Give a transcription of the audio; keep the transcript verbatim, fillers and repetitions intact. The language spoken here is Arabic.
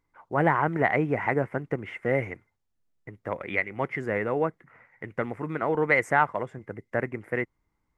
ولا عامله اي حاجه، فانت مش فاهم. انت يعني ماتش زي دوت، انت المفروض من اول ربع ساعه خلاص انت بتترجم فرقه